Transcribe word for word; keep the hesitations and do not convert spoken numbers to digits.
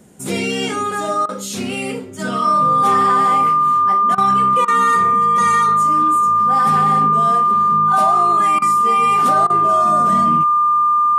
Still no cheat, don't lie. I know you got mountains to climb, but always stay humble and